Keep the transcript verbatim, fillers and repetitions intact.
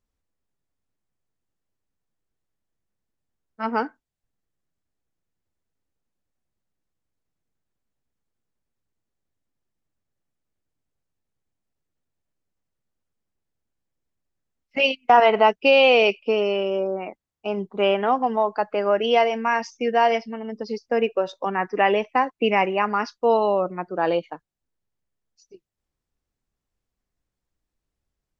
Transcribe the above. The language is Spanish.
Ajá. Sí, la verdad que, que entre, ¿no? Como categoría de más ciudades, monumentos históricos o naturaleza, tiraría más por naturaleza. Sí.